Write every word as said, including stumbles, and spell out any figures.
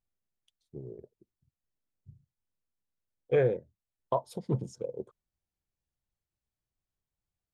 そう。ええ。あ、そうなんですか。